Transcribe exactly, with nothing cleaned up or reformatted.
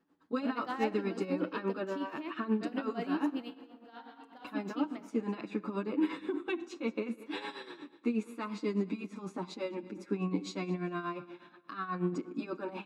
without further ado, I'm going to hand over kind of to the next recording, which is the session, the beautiful session between Shayna and I, and you're going to